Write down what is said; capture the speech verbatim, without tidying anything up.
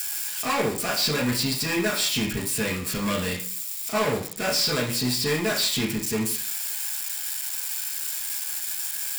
Oh, that celebrity's doing that stupid thing for money. Oh, that celebrity's doing that stupid thing.